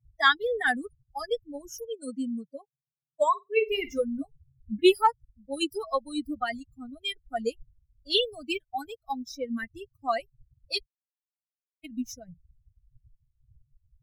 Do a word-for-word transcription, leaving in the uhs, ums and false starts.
তামিলনাড়ুর অনেক মৌসুমী নদীর মতো কংক্রিটের জন্য বৃহৎ বৈধ অবৈধ বালি খননের ফলে এই নদীর অনেক অংশের মাটি ক্ষয় এক বিষয়।